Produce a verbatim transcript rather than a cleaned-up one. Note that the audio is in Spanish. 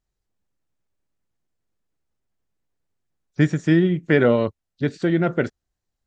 Sí, sí, sí, pero yo soy una persona